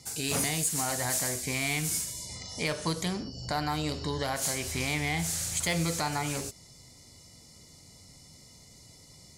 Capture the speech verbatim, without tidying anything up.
E, né, esmalada Ratar F M. E putem canal no YouTube da Ratar F M, né? Inscreve meu canal no YouTube.